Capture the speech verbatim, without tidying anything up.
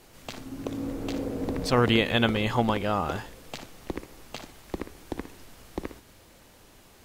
It's already an enemy, oh my god.